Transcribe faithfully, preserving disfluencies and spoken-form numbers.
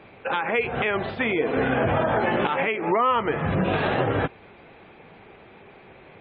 I hate MCing. I hate rhyming.